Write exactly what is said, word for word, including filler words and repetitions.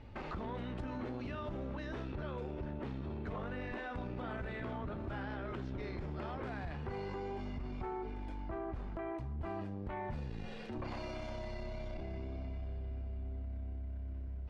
Come to your window, gonna have a party on the fire escape. All right.